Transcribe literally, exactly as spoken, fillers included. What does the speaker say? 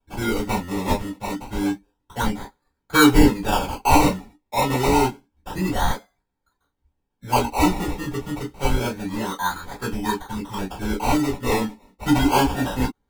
to again the eleven point three cents per day data. On, on the way to that, one O C C defensive player of the year honor for the year twenty twenty-two on the field to the O C C